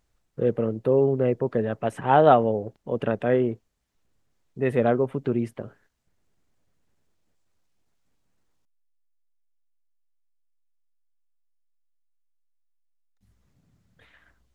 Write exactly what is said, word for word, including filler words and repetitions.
De pronto una época ya pasada o, o trata de, de ser algo futurista.